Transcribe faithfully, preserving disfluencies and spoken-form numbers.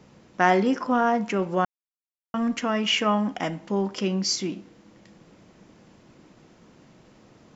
Balli Kaur Jaswal, Chan Choy Siong and Poh Kay Swee.